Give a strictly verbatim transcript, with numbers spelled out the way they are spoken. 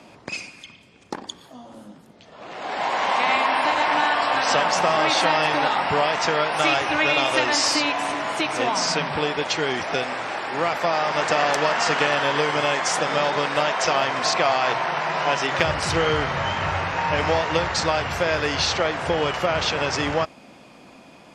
Some stars shine brighter at night than others. It's simply the truth, and Rafael Nadal once again illuminates the Melbourne nighttime sky as he comes through in what looks like fairly straightforward fashion as he won.